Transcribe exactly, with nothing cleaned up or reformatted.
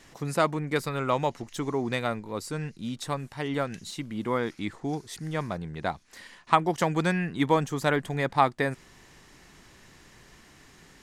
군사분 개선을 넘어 북측으로 운행한 것은 이천팔 년 십일월 이후 십 년 만입니다. 한국 정부는 이번 조사를 통해 파악된